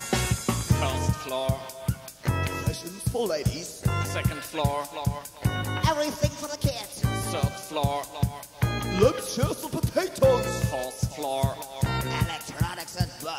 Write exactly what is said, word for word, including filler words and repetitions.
First floor. Sessions for ladies. Second floor. Everything for the kids. Third floor. Lemon chairs and potatoes. Fourth floor. Electronics and